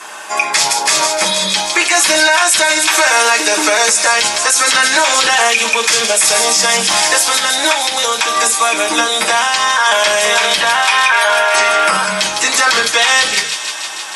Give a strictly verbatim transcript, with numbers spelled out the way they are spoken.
Because the last time felt like the first time. That's when I know that you will be my sunshine. That's when I know we'll do this for a long time. Then tell me, baby,